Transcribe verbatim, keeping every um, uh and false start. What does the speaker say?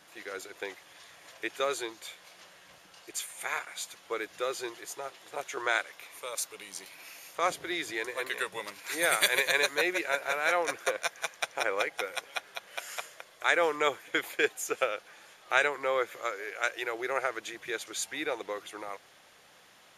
you guys, I think. It doesn't, it's fast, but it doesn't, it's not, it's not dramatic. Fast but easy. Fast but easy. And, like and, a good woman. Yeah, and, and it may be, and I don't, I like that. I don't know if it's, uh, I don't know if, uh, I, you know, we don't have a G P S with speed on the boat because we're not